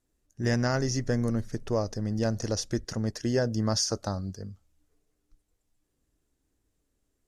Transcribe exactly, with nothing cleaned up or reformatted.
Le analisi vengono effettuate mediante la spettrometria di massa tandem.